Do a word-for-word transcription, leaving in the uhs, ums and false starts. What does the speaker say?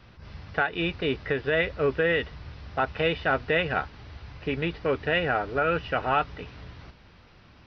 Ta'iti kaze obid, bakesh avdeha, ki mitzvoteha lo shahavti.